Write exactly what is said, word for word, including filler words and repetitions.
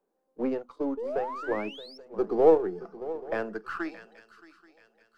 we include things like the Gloria and the Creed.